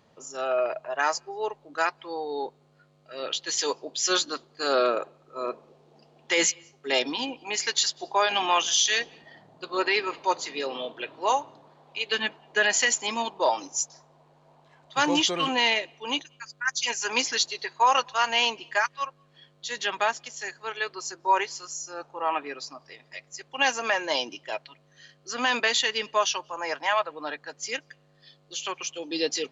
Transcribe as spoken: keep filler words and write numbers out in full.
за разговор, когато ще се обсъждат тези проблеми. Мисля, че спокойно можеше да бъде и в по-цивилно облекло и да не, да не се снима от болницата. Това Доктор... нищо не, по никакъв начин за мислещите хора, това не е индикатор, че Джамбазки се е хвърлял да се бори с коронавирусната инфекция. Поне за мен не е индикатор. За мен беше един пошъл панаир. Няма да го нарека цирк, защото ще обидя цирк